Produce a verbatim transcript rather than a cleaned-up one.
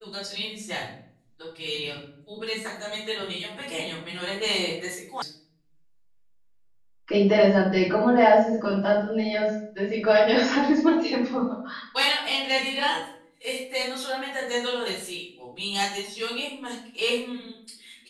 Educación inicial, lo que cubre exactamente los niños pequeños, menores de, de cinco años. Qué interesante. ¿Cómo le haces con tantos niños de cinco años al mismo tiempo? Bueno, en realidad, este, no solamente atendo los de cinco, mi atención es más, es, mm,